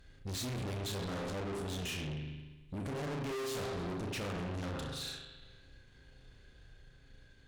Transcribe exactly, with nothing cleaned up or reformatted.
"This evening," said my clever physician, "you can have a gay supper with the charming Countess."